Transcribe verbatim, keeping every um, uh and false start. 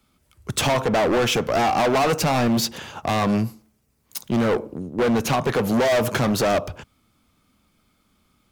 talk about worship. A, a lot of times, um, you know, when the topic of love comes up,